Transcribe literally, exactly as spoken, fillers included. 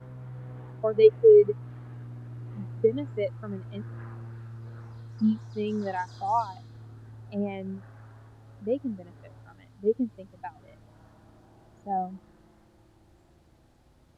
or they could benefit from an deep thing that I thought, and they can benefit from it. They can think about it. So